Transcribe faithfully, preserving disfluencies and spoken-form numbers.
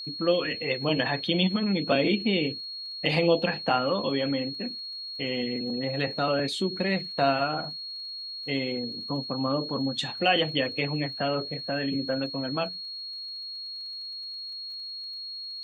ejemplo, eh, eh, bueno, es aquí mismo en mi país y es en otro estado, obviamente. Eh, es el estado de Sucre, está eh, conformado por muchas playas, ya que es un estado que está delimitando con el mar.